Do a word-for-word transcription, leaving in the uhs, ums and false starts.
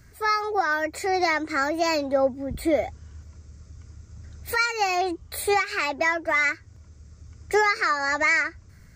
饭馆吃点螃蟹你就不去，非得去海边抓，这好了吧？